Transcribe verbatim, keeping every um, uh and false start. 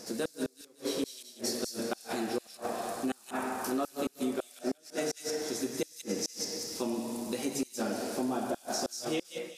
So those are the real key things for the back-end drive. Now, another thing for you guys to notice is the distance from the hitting zone, from my back. So here,